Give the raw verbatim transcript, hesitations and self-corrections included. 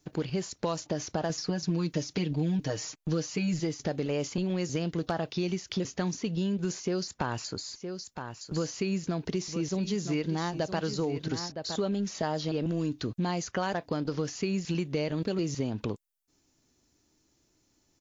Por respostas para suas muitas perguntas, vocês estabelecem um exemplo para aqueles que estão seguindo seus passos. Seus passos. Vocês não precisam vocês dizer não nada precisam para os outros. Para... Sua mensagem é muito mais clara quando vocês lideram pelo exemplo.